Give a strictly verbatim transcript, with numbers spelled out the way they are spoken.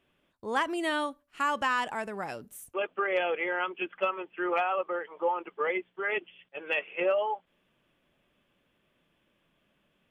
Let me know, how bad are the roads? Slippery out here. I'm just coming through Haliburton going to Bracebridge, and the hill